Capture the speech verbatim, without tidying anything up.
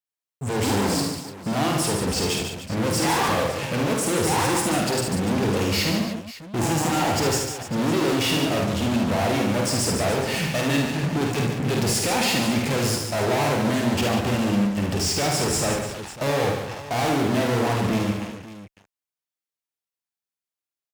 versus non-circumcision. And what's this about? And what's this? Is this not just mutilation? Is this not just mutilation of the human body? And what's this about? And then with the, the discussion, because a lot of men jump in and, and discuss it, it's like, oh, I would never want to be